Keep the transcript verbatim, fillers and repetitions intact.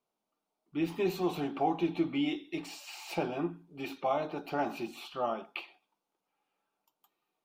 Business was reported to be excellent despite a transit strike.